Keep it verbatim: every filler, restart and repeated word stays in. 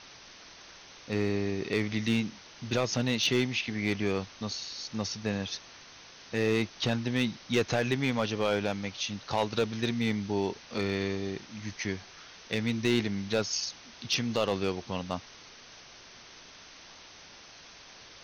Ee, evliliğin biraz hani şeymiş gibi geliyor. Nasıl nasıl denir? Ee, kendimi yeterli miyim acaba evlenmek için? Kaldırabilir miyim bu e, yükü? Emin değilim. Biraz içim daralıyor bu konudan.